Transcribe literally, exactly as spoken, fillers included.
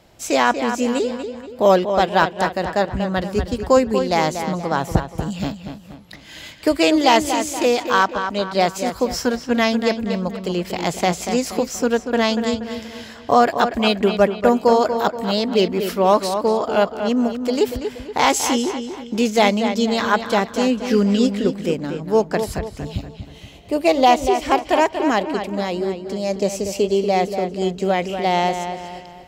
से आप easily call पर राब्ता कर कर अपनी मर्जी की कोई भी लैस मंगवा सकती हैं, क्योंकि इन लैसेस से आप अपने ड्रेसेस खूबसूरत बनाएंगी, अपनी मुख्तलिफ एसेसरीज खूबसूरत बनाएंगी और अपने दुपट्टों को, अपने बेबी फ्रॉक्स को और अपनी मुख्तलिफ ऐसी डिज़ाइनिंग जिन्हें आप चाहते हैं यूनिक लुक देना, वो कर सकती हैं। क्योंकि लेसेस हर तरह की मार्केट में आई होती हैं, जैसे सीढ़ी लेस होगी, ज्वाइंट लेस,